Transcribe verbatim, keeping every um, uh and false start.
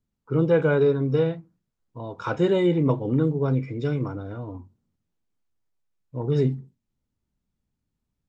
그런 데 가야 되는데, 어, 가드레일이 막 없는 구간이 굉장히 많아요. 어, 그래서